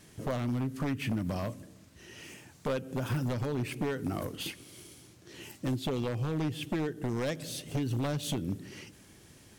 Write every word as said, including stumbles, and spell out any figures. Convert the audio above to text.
what I'm going to be preaching about, but the, the Holy Spirit knows. And so the Holy Spirit directs his lesson